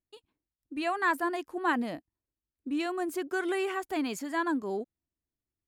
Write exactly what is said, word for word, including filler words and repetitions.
बेयाव नाजानायखौ मानो? बेयो मोनसे गोरलै हास्थायनायसो जानांगौ!